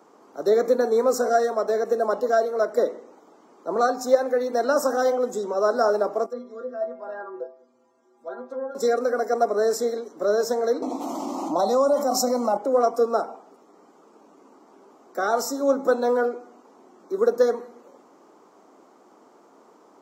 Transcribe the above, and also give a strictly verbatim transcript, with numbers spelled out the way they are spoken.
അദ്ദേഹത്തിന്റെ നിയമസഹായം, അദ്ദേഹത്തിന്റെ മറ്റു കാര്യങ്ങളൊക്കെ നമ്മളാൽ ചെയ്യാൻ കഴിയുന്ന എല്ലാ സഹായങ്ങളും ചെയ്യും. അതല്ല, അതിനപ്പുറത്തേക്ക് ഒരു കാര്യം പറയാനുണ്ട്. വനത്തോട് ചേർന്ന് കിടക്കുന്ന പ്രദേശ പ്രദേശങ്ങളിൽ മലയോര കർഷകൻ നട്ടുവളർത്തുന്ന കാർഷിക ഉൽപ്പന്നങ്ങൾ ഇവിടുത്തെ